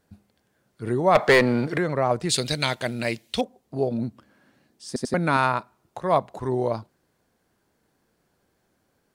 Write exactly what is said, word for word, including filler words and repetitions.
หรือว่าเป็นเรื่องราวที่สนทนากันในทุกวงเสวนาครอบครัว